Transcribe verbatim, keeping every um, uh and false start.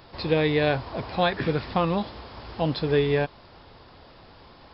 Today uh, a pipe with a funnel onto the uh,